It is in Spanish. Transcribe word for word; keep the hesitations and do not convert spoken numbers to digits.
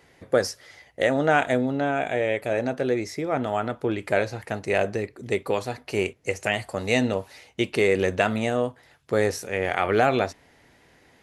Pues en una, en una eh, cadena televisiva no van a publicar esas cantidades de, de cosas que están escondiendo y que les da miedo pues eh, hablarlas.